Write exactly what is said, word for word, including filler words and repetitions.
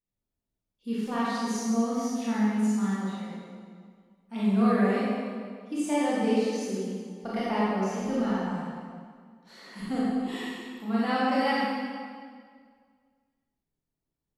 He flashed his most charming smile at her. "I know, right?" he said audaciously, pagkatapos ay tumawa. Pumanawag ka na.